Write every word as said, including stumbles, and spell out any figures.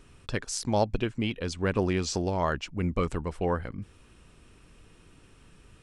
take a small bit of meat as readily as a large when both are before him.